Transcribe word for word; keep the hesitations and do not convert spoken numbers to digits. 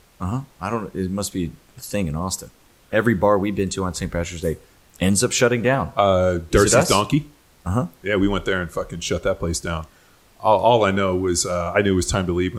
Uh-huh. I don't, it must be a thing in Austin. Every bar we've been to on Saint Patrick's Day ends up shutting down. Uh, Darcy's Donkey. Uh-huh. Yeah, we went there and fucking shut that place down. All, all I know was, uh, I knew it was time to leave